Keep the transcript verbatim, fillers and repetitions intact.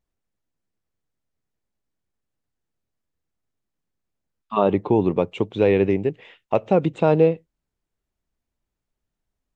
Harika olur. Bak çok güzel yere değindin. Hatta bir tane